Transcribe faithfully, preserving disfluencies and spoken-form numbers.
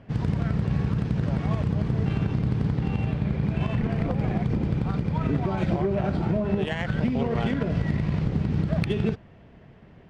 We've got your last opponent, Team Marquita.